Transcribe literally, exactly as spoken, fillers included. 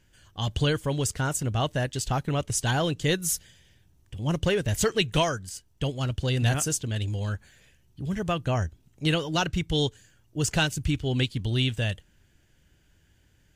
uh, player from Wisconsin about that, just talking about the style, and kids don't want to play with that. Certainly guards don't want to play in that yeah. system anymore. You wonder about guard. You know, a lot of people, Wisconsin people, will make you believe that